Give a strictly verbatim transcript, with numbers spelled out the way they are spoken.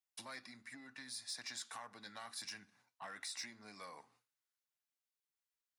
light impurities such as carbon and oxygen are extremely low.